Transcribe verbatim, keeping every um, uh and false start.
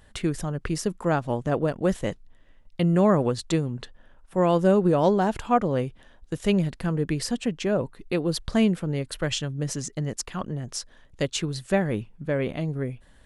tooth on a piece of gravel that went with it, and Nora was doomed, for although we all laughed heartily, the thing had come to be such a joke, it was plain from the expression of Missus Innit's countenance that she was very, very angry.